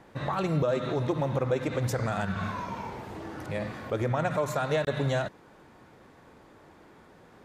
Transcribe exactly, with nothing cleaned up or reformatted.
paling baik untuk memperbaiki pencernaan. Ya, bagaimana kalau seandainya Anda punya